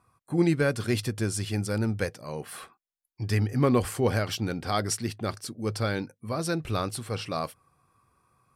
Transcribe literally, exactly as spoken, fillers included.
Kunibert richtete sich in seinem Bett auf. Dem immer noch vorherrschenden Tageslicht nach zu urteilen, war sein Plan zu verschlafen.